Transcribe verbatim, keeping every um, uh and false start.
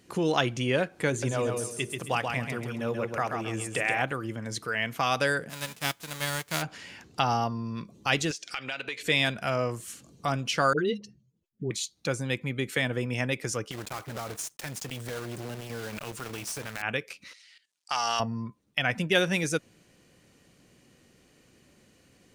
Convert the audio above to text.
cool idea because, you know, you know it's, it's, it's the Black, Black Panther, Panther we know, but probably, probably his dad, dad or even his grandfather, and then Captain America. Um, I just, I'm not a big fan of Uncharted, which doesn't make me a big fan of Amy Hennig because, like you were talking about, it tends to be very linear and overly cinematic. Um, and I think the other thing is that